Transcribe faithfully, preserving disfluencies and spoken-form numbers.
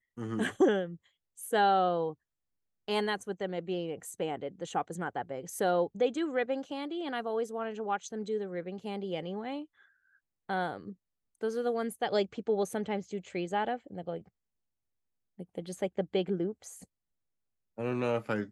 Mm-hmm. So, and that's with them being expanded. The shop is not that big. So they do ribbon candy, and I've always wanted to watch them do the ribbon candy anyway. Um, those are the ones that like people will sometimes do trees out of, and they're like, like they're just like the big loops. I don't know if I